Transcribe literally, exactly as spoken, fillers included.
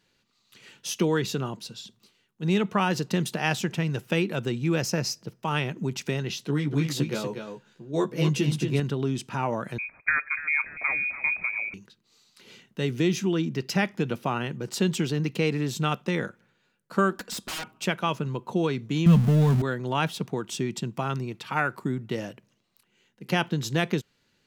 Story synopsis. When the Enterprise attempts to ascertain the fate of the U S S Defiant, which vanished three, three weeks, weeks ago, ago, the warp, warp engines, engines begin to lose power, and they visually detect the Defiant, but sensors indicate it is not there. Kirk, Spock, Chekhov, and McCoy beam aboard wearing life support suits and find the entire crew dead. The captain's neck is